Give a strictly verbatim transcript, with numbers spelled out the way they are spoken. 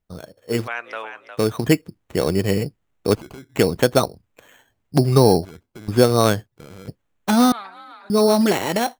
Ờ, êm Van đâu. Tôi không thích kiểu như thế. Tôi thích kiểu chất giọng bùng nổ, dương thôi. Ờ, gu ông lạ đó.